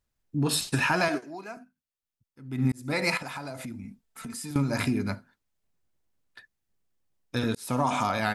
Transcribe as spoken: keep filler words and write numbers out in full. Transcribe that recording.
بص، الحلقة الأولى بالنسبة لي أحلى حلقة فيهم في السيزون الأخير ده. آه، الصراحة يعني.